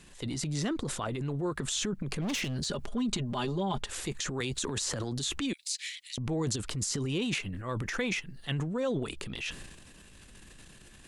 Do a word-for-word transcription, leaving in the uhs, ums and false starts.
that is exemplified in the work of certain commissions appointed by law to fix rates or settle disputes, as boards of conciliation and arbitration and railway commission.